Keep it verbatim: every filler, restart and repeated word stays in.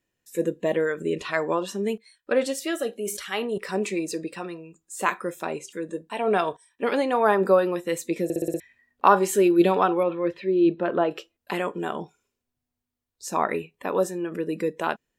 for the better of the entire world or something. But it just feels like these tiny countries are becoming sacrificed for the, I don't know. I don't really know where I'm going with this because obviously we don't want World War Three, but like, I don't know. Sorry, that wasn't a really good thought.